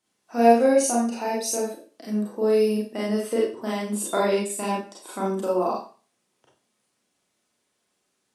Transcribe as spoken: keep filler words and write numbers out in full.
However, some types of employee benefit plans are exempt from the law.